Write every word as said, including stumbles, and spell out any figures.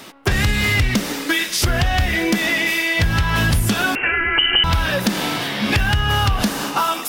Betray me, I survive. Now I'm